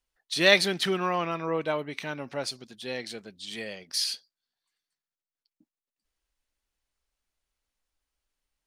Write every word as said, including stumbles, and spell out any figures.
Jags win two in a row and on the road. That would be kind of impressive, but the Jags are the Jags.